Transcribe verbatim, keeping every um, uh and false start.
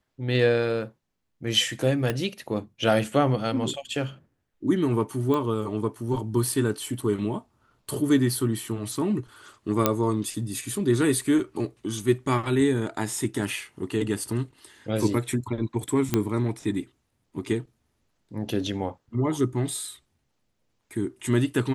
Mais, euh, mais je suis quand même addict, quoi. J'arrive pas à m- à m'en sortir. Oui, mais on va pouvoir, euh, on va pouvoir bosser là-dessus, toi et moi, trouver des solutions ensemble. On va avoir une petite discussion. Déjà, est-ce que, bon, je vais te parler euh, assez cash, ok, Gaston? Faut pas Vas-y. que tu le prennes pour toi, je veux vraiment t'aider, ok? Ok, dis-moi. Moi, je pense que tu m'as dit que t'as